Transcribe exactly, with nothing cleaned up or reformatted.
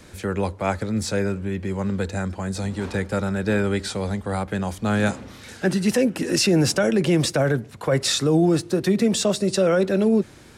If you were to look back at it and say that we'd be winning by ten points, I think you would take that any day of the week. So I think we're happy enough now, yeah. And did you think, seeing the start of the game started quite slow, was the two teams sussing each other out? I know